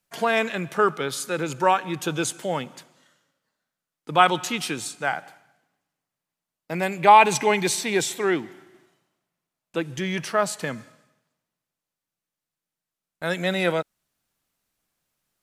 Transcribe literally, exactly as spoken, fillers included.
plan and purpose that has brought you to this point. The Bible teaches that. And then God is going to see us through. Like, do you trust him? I think many of us